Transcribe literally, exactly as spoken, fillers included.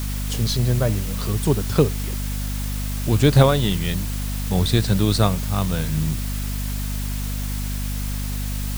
纯新生代演员合作的特点？我觉得台湾演员某些程度上，他们